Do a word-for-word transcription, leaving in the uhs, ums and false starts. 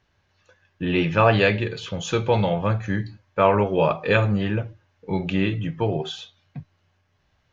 Les Variags sont cependant vaincus par le roi Eärnil au gué du Poros.